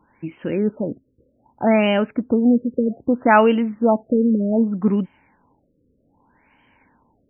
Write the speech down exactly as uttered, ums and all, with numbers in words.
Isso, é isso aí. É, os que têm necessidade especial, eles já têm mais grudas.